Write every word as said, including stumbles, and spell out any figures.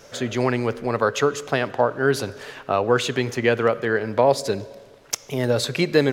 Actually joining with one of our church plant partners and uh, worshiping together up there in Boston. And uh, so keep them in